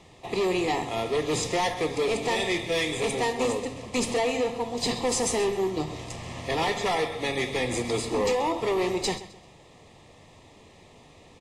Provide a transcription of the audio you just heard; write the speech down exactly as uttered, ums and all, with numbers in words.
prioridad. Uh, they're distracted with están, many things in están this world. Dist distraídos con muchas cosas en el mundo. And I tried many things in this world. Yo probé muchas